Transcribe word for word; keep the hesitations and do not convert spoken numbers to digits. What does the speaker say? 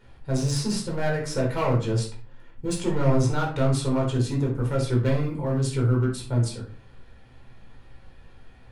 As a systematic psychologist, Mister Mill has not done so much as either Professor Bain or Mister Herbert Spencer.